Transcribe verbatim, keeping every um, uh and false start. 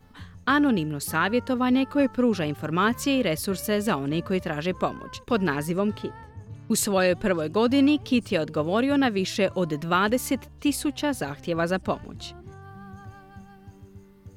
Anonimno savjetovanje koje pruža informacije i resurse za one koji traže pomoć, pod nazivom Kit. U svojoj prvoj godini Kit je odgovorio na više od dvadeset tisuća zahtjeva za pomoć.